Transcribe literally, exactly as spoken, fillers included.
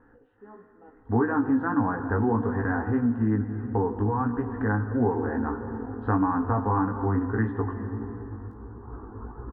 Voidaankin sanoa, että luonto herää henkiin oltuaan pitkään kuolleena, samaan tapaan kuin Kristus